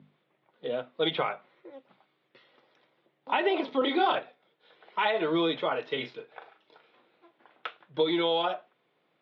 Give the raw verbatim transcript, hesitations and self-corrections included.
Yeah, let me try it. I think it's pretty good. I had to really try to taste it. But you know what?